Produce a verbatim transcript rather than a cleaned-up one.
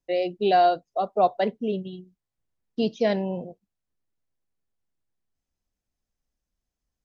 Gloves और proper cleaning kitchen.